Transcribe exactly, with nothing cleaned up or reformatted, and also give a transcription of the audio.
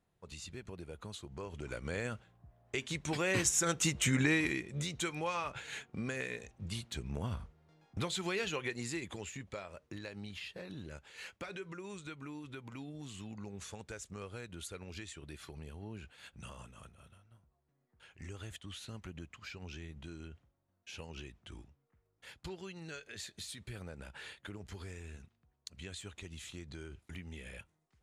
Anticipé pour des vacances au bord de la mer et qui pourrait s'intituler « Dites-moi, mais dites-moi ». Dans ce voyage organisé et conçu par la Michel, pas de blues, de blues, de blues où l'on fantasmerait de s'allonger sur des fourmis rouges. Non, non, non, non, non. Le rêve tout simple de tout changer, de changer tout. Pour une super nana que l'on pourrait bien sûr qualifier de lumière.